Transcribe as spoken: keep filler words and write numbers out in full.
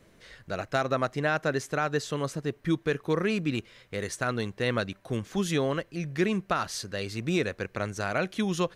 Dalla tarda mattinata le strade sono state più percorribili e, restando in tema di confusione, il Green Pass da esibire per pranzare al chiuso